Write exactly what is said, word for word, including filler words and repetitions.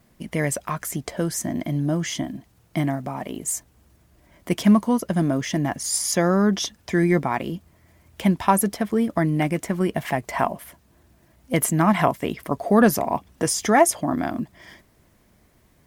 there is oxytocin in motion in our bodies. The chemicals of emotion that surge through your body can positively or negatively affect health. It's not healthy for cortisol, the stress hormone,